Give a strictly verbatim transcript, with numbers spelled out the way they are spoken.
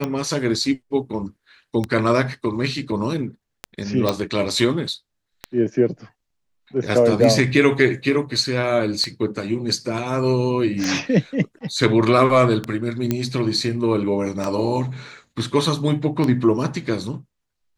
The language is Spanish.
más agresivo con, con Canadá que con México, ¿no? En, en sí. las declaraciones. Sí, es cierto. Hasta dice, quiero que, quiero que sea el cincuenta y un estado, y se burlaba del primer ministro diciendo el gobernador, pues cosas muy poco diplomáticas, ¿no?